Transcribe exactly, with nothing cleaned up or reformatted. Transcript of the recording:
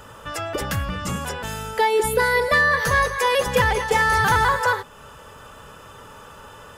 कैसा ना है चाचा